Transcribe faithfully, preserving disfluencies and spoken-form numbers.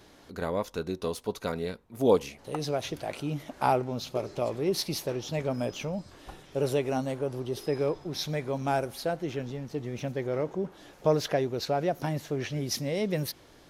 Grała wtedy to spotkanie w Łodzi. To jest właśnie taki album sportowy z historycznego meczu rozegranego dwudziestego ósmego marca tysiąc dziewięćset dziewięćdziesiątego roku. Polska-Jugosławia, państwo już nie istnieje, więc